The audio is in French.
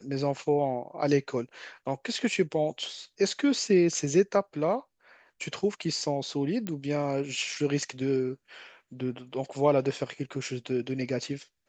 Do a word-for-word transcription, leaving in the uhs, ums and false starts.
mes enfants à l'école. Donc, qu'est-ce que tu penses? Est-ce que ces, ces étapes-là, tu trouves qu'ils sont solides ou bien je risque de, de, de- donc voilà, de faire quelque chose de, de négatif?